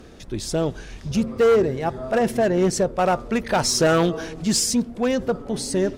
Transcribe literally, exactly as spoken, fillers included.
instituição de terem a preferência para a aplicação de cinquenta por cento